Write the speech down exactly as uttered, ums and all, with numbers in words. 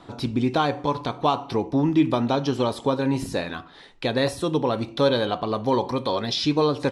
battibilità e porta a quattro punti il vantaggio sulla squadra nissena, che adesso, dopo la vittoria della Pallavolo Crotone, scivola al terzo